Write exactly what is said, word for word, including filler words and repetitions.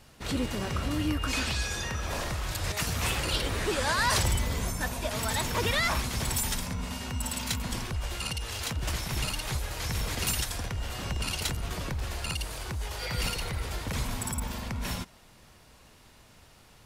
切るとはこういうことです。いくよ、勝って終わらせてあげる。